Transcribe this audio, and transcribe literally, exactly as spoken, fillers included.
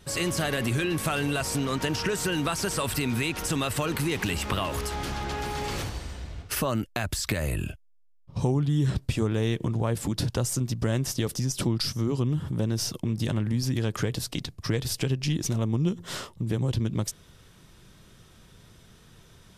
dass Insider die Hüllen fallen lassen und entschlüsseln, was es auf dem Weg zum Erfolg wirklich braucht. Von AppScale. Holy, Purelay und YFood, das sind die Brands, die auf dieses Tool schwören, wenn es um die Analyse ihrer Creatives geht. Creative Strategy ist in aller Munde und wir haben heute mit Max